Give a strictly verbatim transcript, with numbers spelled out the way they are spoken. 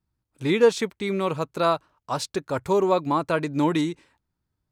leadership ಟೀಮ್ನೋರ್ ಹತ್ರ ಅಷ್ಟ್ ಕಠೋರ್ವಾಗ್ ಮಾತಾಡಿದ್ನೋಡಿ